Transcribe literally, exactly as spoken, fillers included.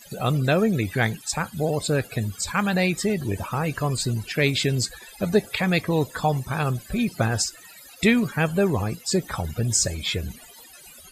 unknowingly drank tap water contaminated with high concentrations of the chemical compound P FAS do have the right to compensation.